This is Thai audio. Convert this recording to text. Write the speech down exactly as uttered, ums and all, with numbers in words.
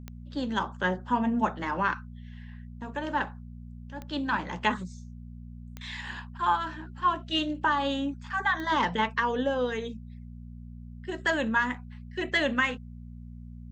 ไม่กินหรอก แต่พอมันหมดแล้วอะ เราก็เลยแบบ ก็กินหน่อยแล้วกัน พอ พอกินไปเท่านั้นแหละ แบล็กเอาต์เลย คือตื่นมา คือตื่นมาอีก